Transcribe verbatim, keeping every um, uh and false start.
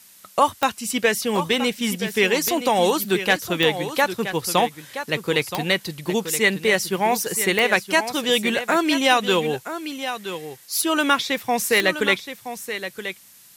Hors participation aux bénéfices différés sont en hausse de quatre virgule quatre pour cent. La collecte nette du groupe C N P Assurance s'élève à quatre virgule un milliards d'euros. Sur le marché français, la collecte